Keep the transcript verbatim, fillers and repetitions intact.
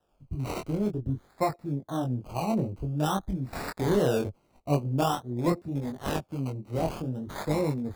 to be scared to be fucking uncommon, to not be scared of not looking and acting and dressing and saying the